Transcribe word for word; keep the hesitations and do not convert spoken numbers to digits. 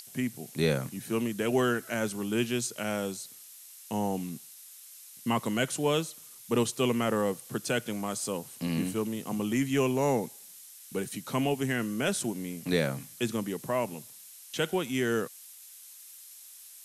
people. Yeah. You feel me? They weren't as religious as um, Malcolm X was, but it was still a matter of protecting myself. Mm-hmm. You feel me? I'm going to leave you alone. But if you come over here and mess with me, yeah, it's going to be a problem. Check what year